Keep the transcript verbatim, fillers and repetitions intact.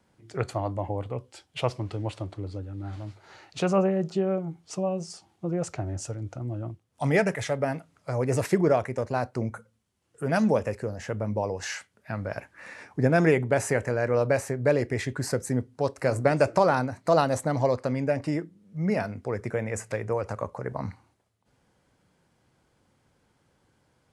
ötvenhatban hordott, és azt mondta, hogy mostantól ez legyen nálam. És ez azért egy, szóval az, azért az kemény szerintem nagyon. Ami érdekes ebben, hogy ez a figura, akit ott láttunk, ő nem volt egy különösebben balos ember. Ugye nemrég beszéltél erről a beszél, Belépési Küszöb című podcastben, de talán, talán ezt nem hallotta mindenki. Milyen politikai nézeteid voltak akkoriban?